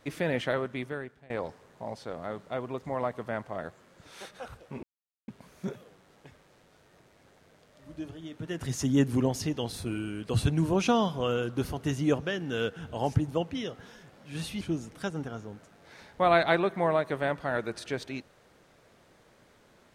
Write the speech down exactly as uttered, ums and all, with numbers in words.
finish, I would be very pale also. I, w- I would look more like a vampire. Vous devriez peut-être essayer de vous lancer dans ce, dans ce nouveau genre euh, de fantaisie urbaine euh, remplie de vampires. Je suis une chose très intéressante. Well, I, I look more like a vampire that's just eaten.